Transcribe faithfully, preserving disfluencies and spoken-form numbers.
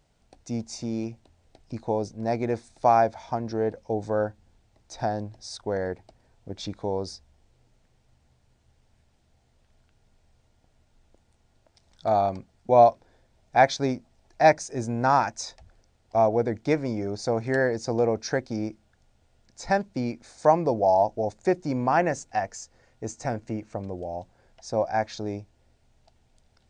dt equals negative five hundred over ten squared, which equals um, well, actually x is not uh, what they're giving you, so here it's a little tricky. ten feet from the wall, well, fifty minus x is ten feet from the wall, so actually